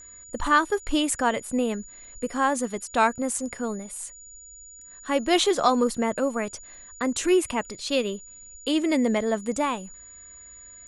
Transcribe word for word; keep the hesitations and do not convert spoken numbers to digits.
The path of peace got its name because of its darkness and coolness. How bushes almost met over it, and trees kept it shady, even in the middle of the day.